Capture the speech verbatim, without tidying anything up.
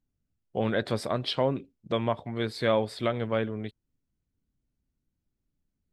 und etwas anschauen, dann machen wir es ja aus Langeweile und nicht